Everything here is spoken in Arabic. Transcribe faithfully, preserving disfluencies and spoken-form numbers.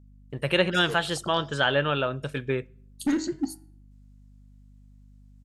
انت كده كده ما ينفعش تسمعه وانت زعلان ولا وانت في البيت.